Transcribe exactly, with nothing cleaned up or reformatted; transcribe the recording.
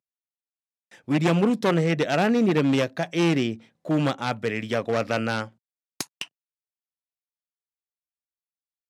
William Ruto nĩ hĩndĩ araninire mĩaka ĩrĩ kuma ambĩrĩria gwathana.